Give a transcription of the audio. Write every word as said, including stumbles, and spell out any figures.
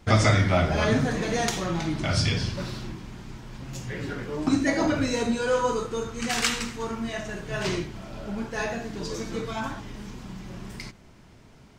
sanitario. La alianza sanitaria del coronavirus. Así es. Y usted como epidemiólogo, doctor, ¿tiene algún informe acerca de cómo está esta situación en qué pasa?